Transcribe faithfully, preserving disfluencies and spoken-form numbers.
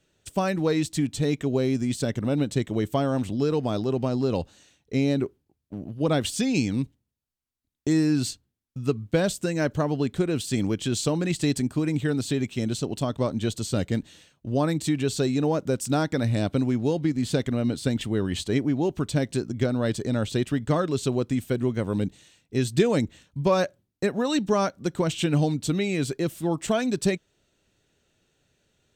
find ways to take away the Second Amendment, take away firearms little by little by little. And what I've seen is the best thing I probably could have seen, which is so many states, including here in the state of Kansas, that we'll talk about in just a second, wanting to just say, you know what, that's not going to happen. We will be the Second Amendment sanctuary state. We will protect the gun rights in our states, regardless of what the federal government is doing. But it really brought the question home to me is if we're trying to take